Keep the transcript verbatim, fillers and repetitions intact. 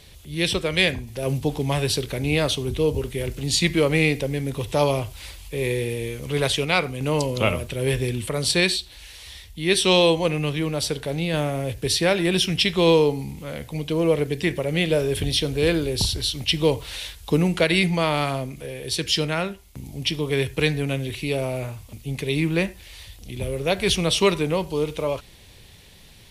Y eso también da un poco más de cercanía, sobre todo porque al principio a mí también me costaba eh, relacionarme, ¿no? Claro. A través del francés. Y eso, bueno, nos dio una cercanía especial. Y él es un chico, eh, como te vuelvo a repetir, para mí la definición de él es, es un chico con un carisma eh, excepcional, un chico que desprende una energía increíble. Y la verdad que es una suerte, ¿no? Poder trabajar.